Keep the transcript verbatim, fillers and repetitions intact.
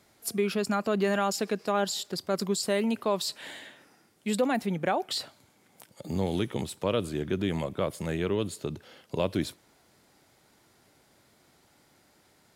Bijušais NATO ģenerālsekretārs, tas pats Guseļņikovs. Jūs domājat, viņi brauks? Nu, likums paredz, ja gadījumā kāds neierodas, tad Latvijas